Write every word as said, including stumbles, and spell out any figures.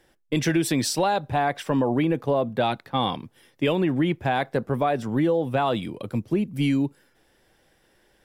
Introducing Slab Packs from arena club dot com, the only repack that provides real value, a complete view